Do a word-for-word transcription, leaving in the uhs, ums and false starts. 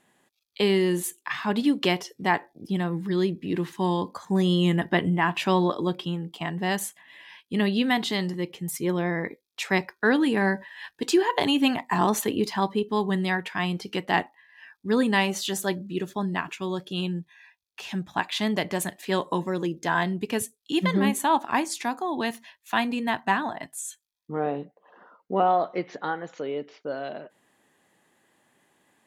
is how do you get that, you know, really beautiful, clean, but natural looking canvas? You know, you mentioned the concealer trick earlier, but do you have anything else that you tell people when they're trying to get that really nice, just like beautiful, natural looking complexion that doesn't feel overly done? Because even mm-hmm. myself, I struggle with finding that balance. Right. Well, it's honestly, it's the